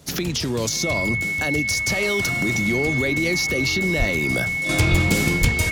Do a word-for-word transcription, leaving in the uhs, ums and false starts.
feature or song, and it's tailed with your radio station name.